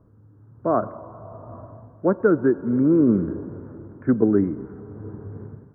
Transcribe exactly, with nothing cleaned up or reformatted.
But what does it mean to believe?